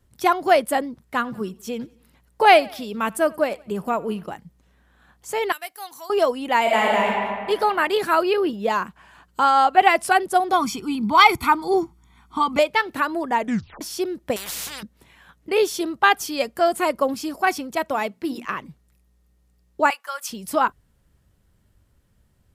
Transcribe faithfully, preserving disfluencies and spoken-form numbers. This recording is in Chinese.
江惠珍、江惠珍过去嘛做过立法委员，所以若要讲好友谊来来来，你讲若你好友谊啊，呃，要来选总统是为无爱贪污，吼，袂当贪污来新北市。你新北市的果菜公司发生遮大的弊案，歪歌起错。